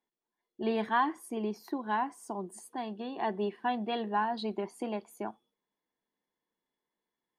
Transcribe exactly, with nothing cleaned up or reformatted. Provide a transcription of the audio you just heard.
Les races et les sous-races sont distinguées à des fins d'élevage et de sélection.